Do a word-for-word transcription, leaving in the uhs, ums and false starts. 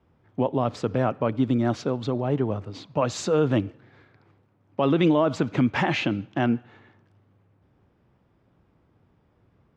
what life's about by giving ourselves away to others, by serving, by living lives of compassion and